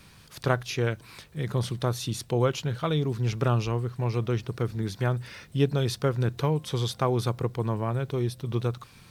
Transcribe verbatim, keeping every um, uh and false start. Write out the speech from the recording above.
w trakcie konsultacji społecznych, ale i również branżowych może dojść do pewnych zmian. Jedno jest pewne, to co zostało zaproponowane, to jest dodatkowe